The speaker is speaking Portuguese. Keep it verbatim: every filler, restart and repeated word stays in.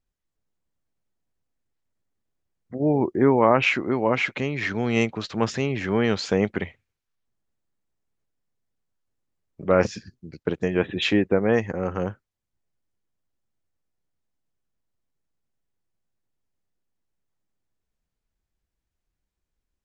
Pô, eu acho, eu acho que é em junho, hein? Costuma ser em junho sempre. Vai, assi- pretende assistir também? Aham.